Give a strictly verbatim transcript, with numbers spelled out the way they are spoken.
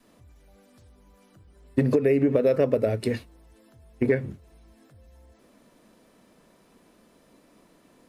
जिनको नहीं भी पता था बता के, ठीक है।